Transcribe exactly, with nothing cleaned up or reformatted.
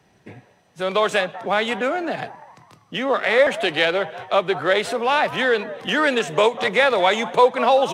So the Lord said, why are you doing that? You are heirs together of the grace of life. You're in, you're in this boat together. Why are you poking holes